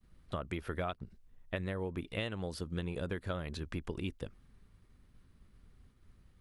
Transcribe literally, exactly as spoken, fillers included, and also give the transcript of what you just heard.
not be forgotten, and there will be animals of many other kinds if people eat them.